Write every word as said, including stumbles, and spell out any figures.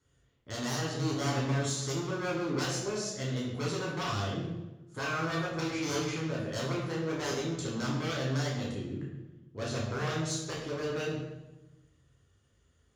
And as he had a most singularly restless and inquisitive mind, firm of appreciation of everything relating to number and magnitude, was a born speculator,